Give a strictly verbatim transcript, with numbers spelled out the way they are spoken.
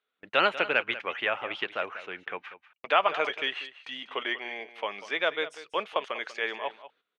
Donnerstag oder Mittwoch, ja, habe ich jetzt auch so im Kopf. Und da waren tatsächlich die Kollegen von Segabits und von Sonic Stadium auch